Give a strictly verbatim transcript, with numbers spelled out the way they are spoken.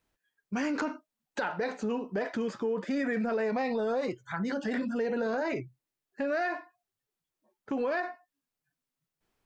แม่งก็จัด back to back to school ที่ริมทะเลแม่งเลยสถานที่เขาใช้ริมทะเลไปเลยเห็นไหมถูกไหม